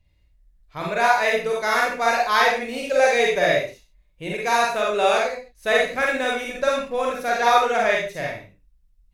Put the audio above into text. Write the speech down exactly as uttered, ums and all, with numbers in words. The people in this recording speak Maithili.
हमरा एहि दोकान पर आबि नीक लगैत अछि। हिनका सब लग सदिखन नवीनतम फोन सजाओल रहैत छनि।